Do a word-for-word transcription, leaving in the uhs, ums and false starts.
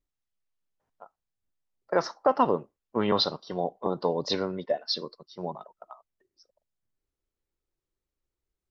だからそこが多分、運用者の肝、うんと、自分みたいな仕事の肝なのかなっていう。